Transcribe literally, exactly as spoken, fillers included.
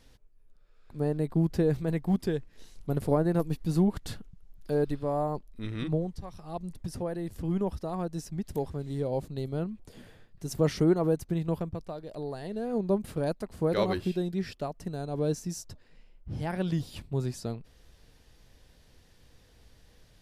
meine gute, meine gute, meine Freundin hat mich besucht. Äh, die war mhm. Montagabend bis heute früh noch da. Heute ist Mittwoch, wenn wir hier aufnehmen. Das war schön, aber jetzt bin ich noch ein paar Tage alleine und am Freitag fahre ich dann auch wieder in die Stadt hinein. Aber es ist herrlich, muss ich sagen.